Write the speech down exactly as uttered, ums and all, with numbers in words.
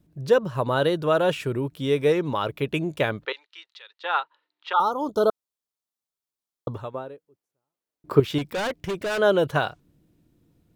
जब हमारे द्वारा शुरू किए गए मार्केटिंग कैम्पेन की चर्चा चारों तरफ, तब हमारे उत्साह और खुशी का ठिकाना न था।